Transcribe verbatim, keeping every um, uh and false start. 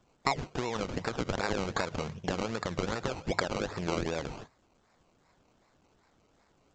Tuvo un exitoso carrera en el karting, ganando campeonatos y carreras individuales.